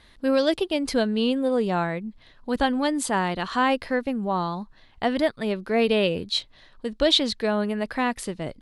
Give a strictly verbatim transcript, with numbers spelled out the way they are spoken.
We were looking into a mean little yard, with on one side a high curving wall, evidently of great age, with bushes growing in the cracks of it.